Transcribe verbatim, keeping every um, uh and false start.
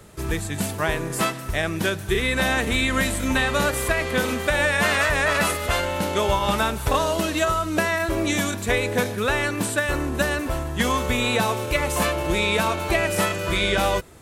This is France, and the dinner here is never second best. Go on, unfold your menu, take a glance, and then you'll be our guest. We are guests, we are